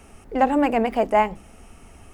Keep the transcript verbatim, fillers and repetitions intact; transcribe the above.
แล้วทำไมแกไม่เคยแจ้ง